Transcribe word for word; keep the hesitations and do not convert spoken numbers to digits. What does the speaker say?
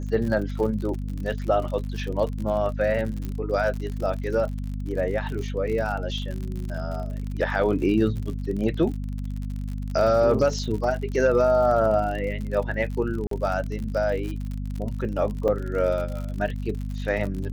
نزلنا الفندق نطلع نحط شنطنا، فاهم، كل واحد يطلع كده يريح له شوية علشان آه، يحاول ايه يظبط دنيته. آه مم. بس وبعد كده بقى يعني لو هناكل وبعدين بقى ايه ممكن نأجر آه مركب، فاهم،